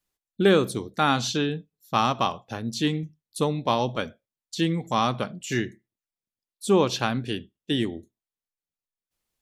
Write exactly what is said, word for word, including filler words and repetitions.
六祖大师法宝坛经宗宝本精华短句做产品第五。